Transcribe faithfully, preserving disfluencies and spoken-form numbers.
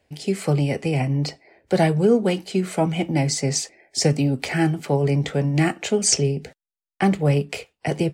wake you fully at the end, but I will wake you from hypnosis so that you can fall into a natural sleep and wake at the